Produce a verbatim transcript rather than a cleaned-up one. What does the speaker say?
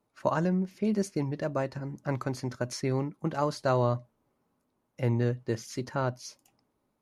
Vor allem fehlt es den Mitarbeitern an Konzentration und Ausdauer“. Ende des Zitats.